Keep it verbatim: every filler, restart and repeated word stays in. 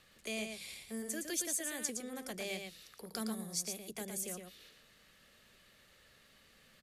で、うん、ずっとひたすら自分の中でこう我慢をしていたんですよ。